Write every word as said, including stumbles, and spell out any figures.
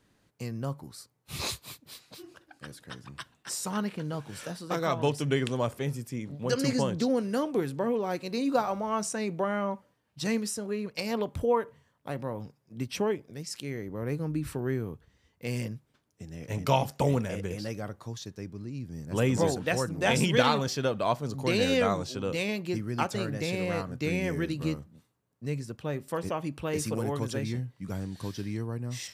and Knuckles. That's crazy. Sonic and Knuckles. That's what I got. Both them niggas on my fantasy team. One, them two niggas punch. Doing numbers, bro. Like, and then you got Amon Saint Brown, Jameson Williams, and Laporte. Like, bro, Detroit, they scary, bro. They gonna be for real. And and, and, and Goff throwing that and, bitch. And they got a coach that they believe in. That's Lasers. Bro, that's, that's and he really, dialing shit up. The offensive coordinator Dan, dialing shit up. Dan get, he really I think that Dan, shit around in Dan years, really bro. Get niggas to play. First it, off, he played for the organization. Coach of the year? You got him coach of the year right now?